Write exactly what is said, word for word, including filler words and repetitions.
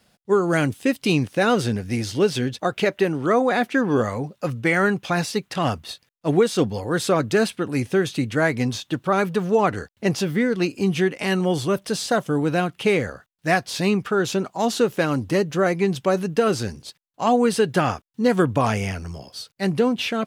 where around fifteen thousand of these lizards are kept in row after row of barren plastic tubs. A whistleblower saw desperately thirsty dragons deprived of water and severely injured animals left to suffer without care. That same person also found dead dragons by the dozens. Always adopt, never buy animals, and don't shop